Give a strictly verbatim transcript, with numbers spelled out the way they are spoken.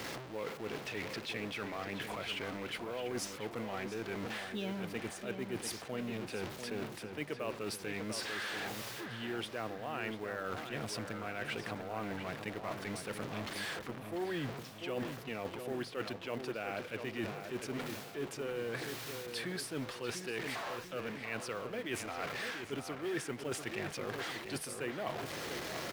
what would it take to change your mind question, which we're always open-minded, and yeah. I think it's I think it's poignant to, to, to think about those things years down the line where, yeah, something might actually come along and we might think about things differently. But before we jump, you know, before we start to jump to that, I think it, it's an it's a too simplistic of an answer, or maybe it's not, but it's a really simplistic answer, just to say no.